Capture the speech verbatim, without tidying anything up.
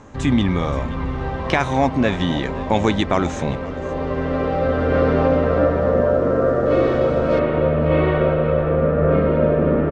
vingt-huit mille morts, quarante navires envoyés par le fond.